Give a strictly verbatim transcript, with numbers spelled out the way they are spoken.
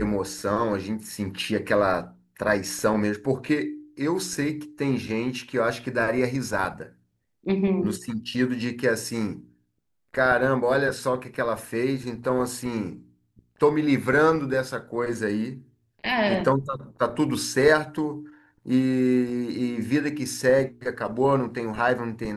emoção, a gente sentir aquela traição mesmo, porque eu sei que tem gente que eu acho que daria risada, no Uhum. sentido de que assim, caramba, olha só o que que ela fez, então assim, tô me livrando dessa coisa aí, É, então tá, tá tudo certo e, e vida que segue, acabou, não tenho raiva, não tenho